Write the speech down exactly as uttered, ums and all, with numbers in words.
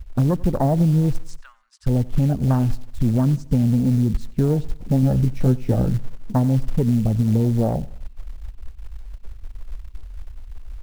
I looked at all the nearest stones till I came at last to one standing in the obscurest corner of the churchyard, almost hidden by the low wall.